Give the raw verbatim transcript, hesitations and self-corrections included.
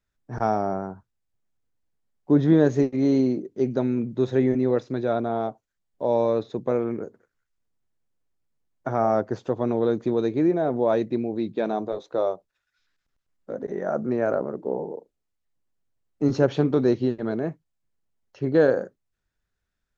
हाँ, कुछ भी वैसे कि एकदम दूसरे यूनिवर्स में जाना और सुपर। हाँ, क्रिस्टोफर नोलन की वो देखी थी ना, वो आई थी मूवी, क्या नाम था उसका? अरे याद नहीं आ रहा मेरे को। इंसेप्शन तो देखी है मैंने। ठीक है।